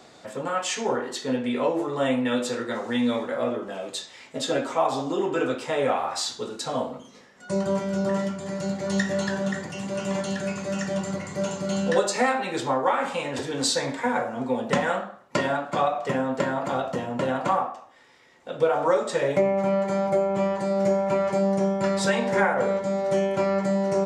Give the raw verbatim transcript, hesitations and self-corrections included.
If I'm not sure, it's going to be overlaying notes that are going to ring over to other notes. It's going to cause a little bit of a chaos with a tone. Well, what's happening is my right hand is doing the same pattern. I'm going down, down, up, down, down, up, down, down, up. But I'm rotating. Same pattern.